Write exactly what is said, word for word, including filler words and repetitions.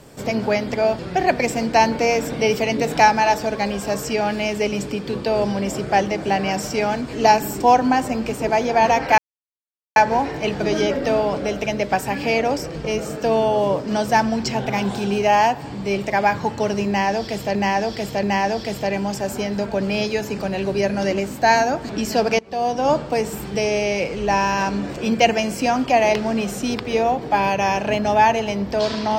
Este encuentro, pues, representantes de diferentes cámaras, organizaciones, del Instituto Municipal de Planeación, las formas en que se va a llevar a cabo el proyecto del tren de pasajeros. Esto nos da mucha tranquilidad del trabajo coordinado que está nado, que está nado, que estaremos haciendo con ellos y con el gobierno del estado, y sobre todo pues de la intervención que hará el municipio para renovar el entorno